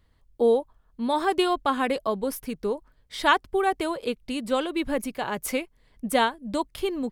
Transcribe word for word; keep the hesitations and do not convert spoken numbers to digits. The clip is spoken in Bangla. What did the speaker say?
ও মহাদেও পাহাড়ে অবস্থিত সাতপুরাতেও একটি জলবিভাজিকা আছে, যা দক্ষিণমুখী।